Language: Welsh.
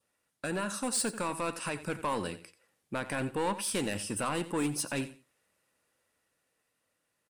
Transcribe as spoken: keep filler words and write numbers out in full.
Yn achos y gofod hyperbolig, mae gan bob llinell ddau bwynt ei